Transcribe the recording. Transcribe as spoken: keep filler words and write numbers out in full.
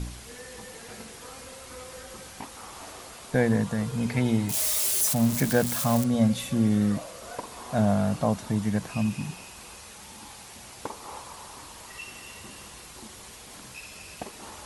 对对对，你可以从这个汤面去呃倒推这个汤底。